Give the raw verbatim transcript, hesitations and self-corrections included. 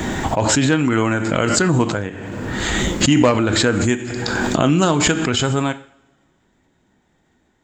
Oxygen मिळवण्यात अडचण होत आहे. ही बाब लक्षात घेत अन्न औषध प्रशासना